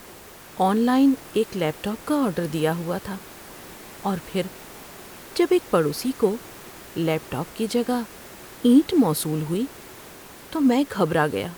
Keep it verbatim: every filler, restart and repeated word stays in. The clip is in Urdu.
آن لائن ایک لیپ ٹاپ کا آرڈر دیا ہوا تھا اور پھر جب ایک پڑوسی کو لیپ ٹاپ کی جگہ اینٹ موصول ہوئی تو میں گھبرا گیا۔